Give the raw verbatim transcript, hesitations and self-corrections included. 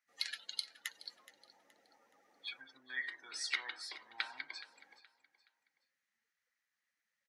Try to make the strokes you want.